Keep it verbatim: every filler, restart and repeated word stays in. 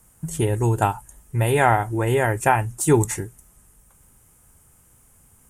铁路的梅尔维尔站旧址。